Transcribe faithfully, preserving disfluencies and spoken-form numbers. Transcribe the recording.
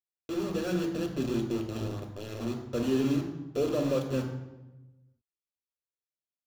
Bunun genel yetenek becerisi ortamı. Yani kariyerimin oradan başlayan